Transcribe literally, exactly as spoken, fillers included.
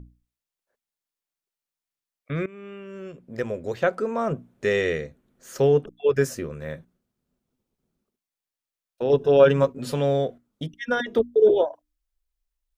うーん、でもごひゃくまんって相当ですよね。相当あります。その、行けないところは、